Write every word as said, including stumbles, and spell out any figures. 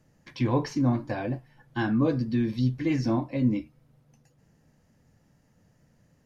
Dans la culture occidentale, un mode de vie plaisant est né.